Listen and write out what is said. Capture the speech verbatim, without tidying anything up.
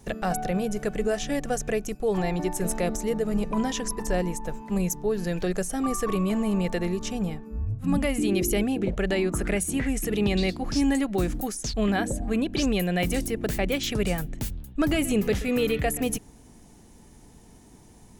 Астромедика приглашает вас пройти полное медицинское обследование у наших специалистов. Мы используем только самые современные методы лечения. В магазине «Вся мебель» продаются красивые современные кухни на любой вкус. У нас вы непременно найдете подходящий вариант. Магазин парфюмерии и косметики